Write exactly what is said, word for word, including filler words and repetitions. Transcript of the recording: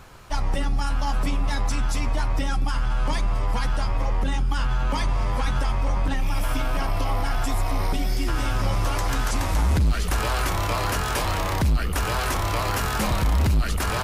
Tema novinha de Diadema, vai, vai dar problema, vai, vai dar problema se a dona descobrir que tem contato de